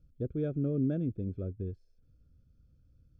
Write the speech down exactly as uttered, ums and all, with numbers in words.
Yet we have known many things like this.